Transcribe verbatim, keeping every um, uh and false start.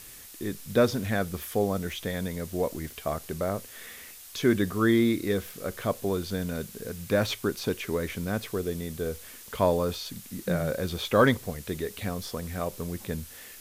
it doesn't have the full understanding of what we've talked about. To a degree, if a couple is in a, a desperate situation, that's where they need to call us uh, as a starting point to get counseling help, and we can